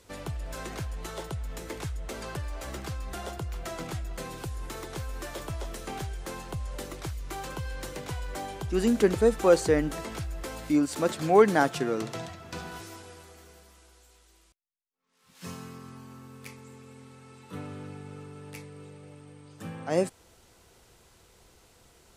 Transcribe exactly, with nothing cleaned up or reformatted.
Choosing twenty-five percent feels much more natural. I have